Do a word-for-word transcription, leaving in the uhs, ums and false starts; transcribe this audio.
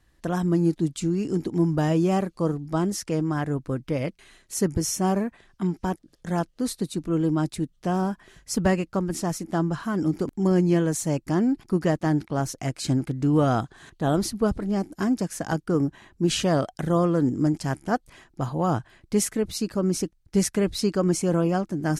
telah menyetujui untuk membayar korban skema Robodebt sebesar empat ratus tujuh puluh lima juta sebagai kompensasi tambahan untuk menyelesaikan gugatan class action kedua. Dalam sebuah pernyataan, Jaksa Agung Michelle Rowland mencatat bahwa deskripsi komisi Deskripsi Komisi Royal tentang